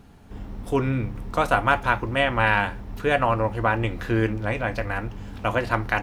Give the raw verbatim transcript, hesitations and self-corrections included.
คุณก็สามารถพาคุณแม่มาเพื่อนอนโรงพยาบาลหนึ่งคืนหลังจากนั้นเราก็จะทำการ